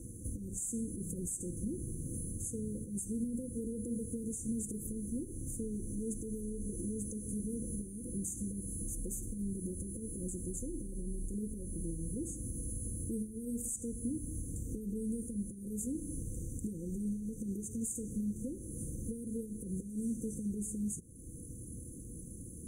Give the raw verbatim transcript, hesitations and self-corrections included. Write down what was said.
uh, see if I statement. So as we know that variable declaration is different here. So use the use the keyword var instead of specifying the data type as it is in dynamically typed variables. We have a if statement. We are doing a comparison. Yeah, we have a conditional statement here where we are combining two conditions.